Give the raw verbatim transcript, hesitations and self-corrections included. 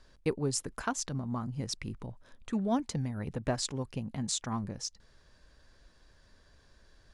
It was the custom among his people to want to marry the best-looking and strongest.